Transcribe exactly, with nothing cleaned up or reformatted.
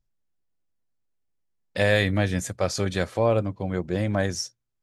É, imagina, você passou o dia fora, não comeu bem, mas